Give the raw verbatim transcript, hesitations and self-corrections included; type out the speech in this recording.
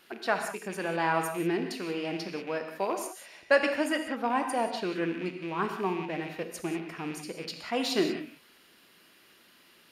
not just because it allows women to re-enter the workforce, but because it provides our children with lifelong benefits when it comes to education.